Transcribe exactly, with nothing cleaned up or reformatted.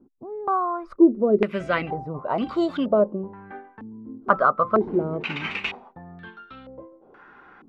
Ja, Scoop wollte für seinen Besuch einen Kuchen backen, hat aber verschlafen.